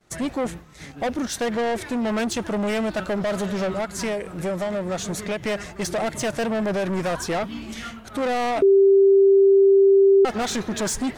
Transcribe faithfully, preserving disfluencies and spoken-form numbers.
Oprócz tego w tym momencie promujemy taką bardzo dużą akcję wiązaną w naszym sklepie. Jest to akcja termomodernizacja, która naszych uczestników